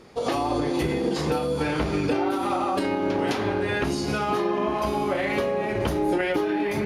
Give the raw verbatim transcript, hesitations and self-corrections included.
All the kids nothing down when it's snowing.